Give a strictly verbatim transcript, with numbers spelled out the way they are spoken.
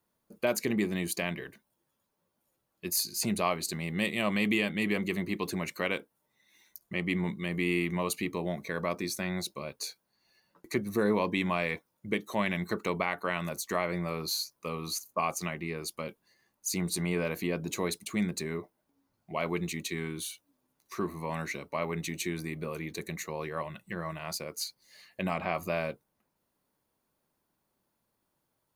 that's going to be the new standard. It's, it seems obvious to me. You know, maybe maybe I'm giving people too much credit. Maybe maybe most people won't care about these things, but it could very well be my Bitcoin and crypto background that's driving those those thoughts and ideas. But it seems to me that if you had the choice between the two, why wouldn't you choose proof of ownership? Why wouldn't you choose the ability to control your own your own assets and not have that